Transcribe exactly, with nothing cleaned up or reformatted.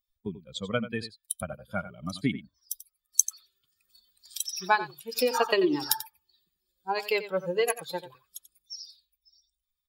puntas sobrantes para dejarla más fina. Vale, esto ya está terminado. Ahora hay que proceder a coserla.